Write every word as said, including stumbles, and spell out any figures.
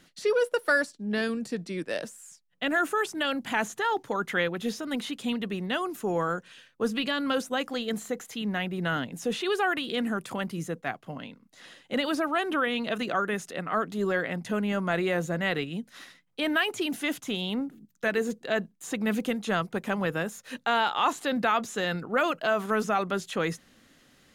She was the first known to do this. And her first known pastel portrait, which is something she came to be known for, was begun most likely in sixteen ninety-nine. So she was already in her twenties at that point. And it was a rendering of the artist and art dealer Antonio Maria Zanetti. In nineteen fifteen, that is a significant jump, but come with us, uh, Austin Dobson wrote of Rosalba's choice.